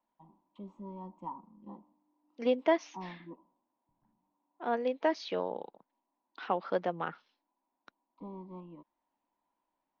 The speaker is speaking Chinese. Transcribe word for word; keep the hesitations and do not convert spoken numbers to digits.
就是要讲要 Lintas， 嗯，呃 Lintas 有好喝的吗？对对对有。